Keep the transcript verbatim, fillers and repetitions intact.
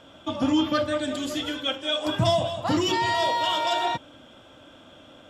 दरूद पढ़ते कंजूसी क्यों करते हो? उठो दरूद पढ़ो।